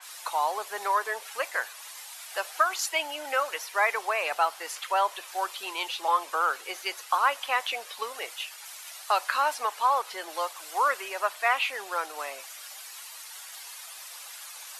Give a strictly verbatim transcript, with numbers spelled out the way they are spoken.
Call of the Northern Flicker. The first thing you notice right away about this twelve to fourteen inch long bird is its eye-catching plumage. A cosmopolitan look worthy of a fashion runway.